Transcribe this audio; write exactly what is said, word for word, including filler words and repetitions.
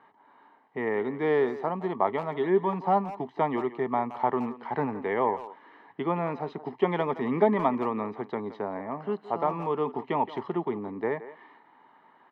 예. 근데 사람들이 막연하게 일본산, 국산 요렇게만 가르 가르는데요. 이거는 사실 국경이란 것은 인간이 만들어 놓은 설정이잖아요. 그렇죠. 바닷물은 국경 없이 흐르고 있는데